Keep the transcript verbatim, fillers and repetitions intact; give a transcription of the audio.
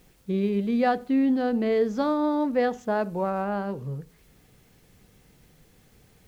Il y a une maison vers sa boire.